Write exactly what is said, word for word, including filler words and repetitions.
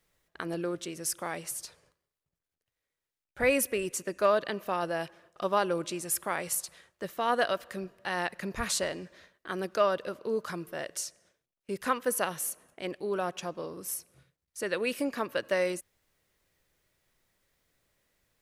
and the Lord Jesus Christ. Praise be to the God and Father of our Lord Jesus Christ, the Father of com- uh, compassion and the God of all comfort, who comforts us in all our troubles, so that we can comfort those